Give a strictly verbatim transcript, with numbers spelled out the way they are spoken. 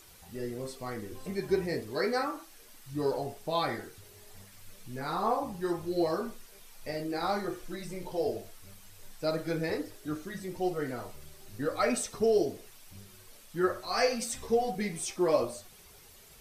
Yeah, you must find it. Give you a good hint. Right now, you're on fire. Now you're warm, and now you're freezing cold. Is that a good hint? You're freezing cold right now. You're ice cold. You're ice cold, baby scrubs.